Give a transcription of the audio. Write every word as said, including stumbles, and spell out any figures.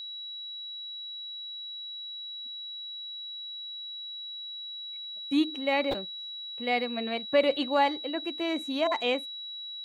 Sí, claro, claro, Manuel. Pero igual lo que te decía es